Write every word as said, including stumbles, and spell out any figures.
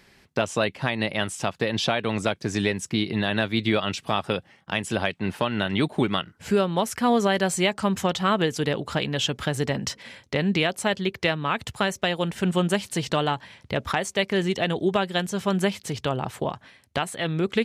Das sei keine ernsthafte Entscheidung, sagte Selenskyj in einer Videoansprache. Einzelheiten von Nanju Kuhlmann. Für Moskau sei das sehr komfortabel, so der ukrainische Präsident. Denn derzeit liegt der Marktpreis bei rund fünfundsechzig Dollar. Der Preisdeckel sieht eine Obergrenze von sechzig Dollar vor. Das ermöglicht